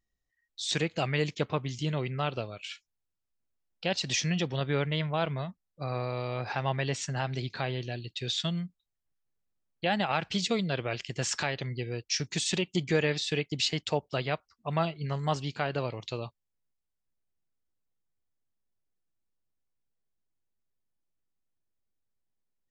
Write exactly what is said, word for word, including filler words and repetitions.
Sürekli amelelik yapabildiğin oyunlar da var. Gerçi düşününce buna bir örneğin var mı? Ee, hem amelesin hem de hikaye ilerletiyorsun. Yani R P G oyunları belki de Skyrim gibi. Çünkü sürekli görev, sürekli bir şey topla yap ama inanılmaz bir hikaye de var ortada.